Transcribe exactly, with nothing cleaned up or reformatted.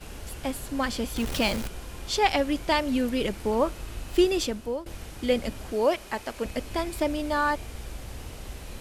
as much as you can. Share every time you read a book, finish a book, learn a quote ataupun attend seminar.